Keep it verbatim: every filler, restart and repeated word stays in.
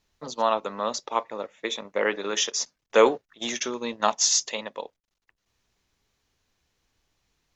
is one of the most popular fish and very delicious, though usually not sustainable.